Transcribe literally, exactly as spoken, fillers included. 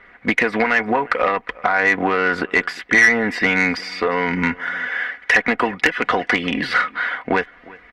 Because when I woke up, I was experiencing some technical difficulties with